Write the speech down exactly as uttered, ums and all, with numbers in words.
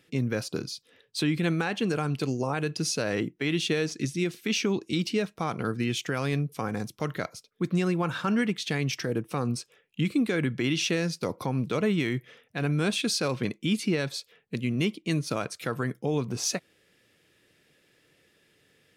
investors. So you can imagine that I'm delighted to say BetaShares is the official E T F partner of the Australian Finance Podcast. With nearly one hundred exchange-traded funds, you can go to beta shares dot com dot a u and immerse yourself in E T Fs and unique insights covering all of the sectors.